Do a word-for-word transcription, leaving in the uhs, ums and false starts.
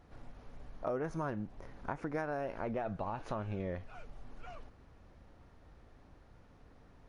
Oh, that's my... I forgot I, I got bots on here.